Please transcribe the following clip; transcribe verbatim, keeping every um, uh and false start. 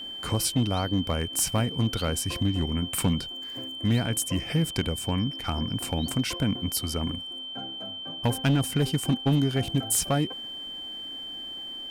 Kosten lagen bei zweiunddreißig Millionen Pfund. Mehr als die Hälfte davon kam in Form von Spenden zusammen. Auf einer Fläche von umgerechnet zwei